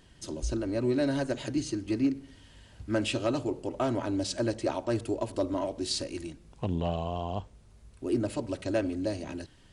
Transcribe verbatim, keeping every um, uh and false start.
صلى الله عليه وسلم يروي لنا هذا الحديث الجليل: من شغله القرآن عن مسألتي أعطيته أفضل ما أعطي السائلين. الله. وإن فضل كلام الله على